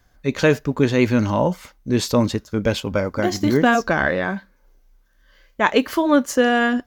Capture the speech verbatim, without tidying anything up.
Ik geef boeken zeven komma vijf. Dus dan zitten we best wel bij elkaar. Best dicht bij elkaar, ja. Ja, ik vond het... Uh,